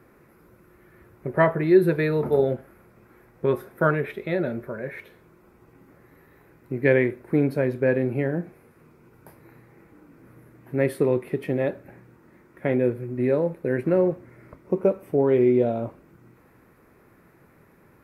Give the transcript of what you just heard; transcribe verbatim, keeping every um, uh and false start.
The property is available both furnished and unfurnished. You've got a queen-size bed in here. Nice little kitchenette kind of deal. There's no hookup for a uh,